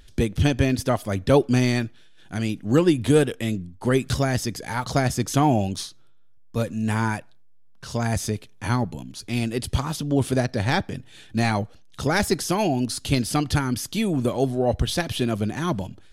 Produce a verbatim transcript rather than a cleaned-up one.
Big Pimpin', stuff like Dope Man. I mean, really good and great classics, out classic songs, but not classic albums. And it's possible for that to happen. Now, classic songs can sometimes skew the overall perception of an album.